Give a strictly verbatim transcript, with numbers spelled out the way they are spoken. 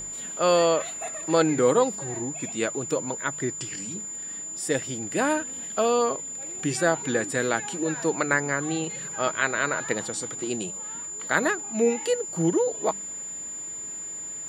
uh, mendorong guru gitu ya untuk mengupgrade diri sehingga uh, bisa belajar lagi untuk menangani anak-anak uh, dengan seperti ini. Karena mungkin guru waktu